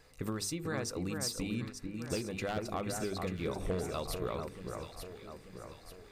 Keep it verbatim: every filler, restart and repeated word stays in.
If a receiver has elite speed, late in the draft, obviously there's going to be a hole elsewhere.